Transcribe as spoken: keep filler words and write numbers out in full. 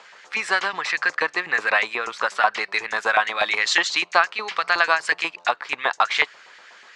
भी ज्यादा मशक्कत करते हुए नजर आएगी और उसका साथ देते हुए नजर आने वाली है सृष्टि, ताकि वो पता लगा सके कि आखिर में अक्षय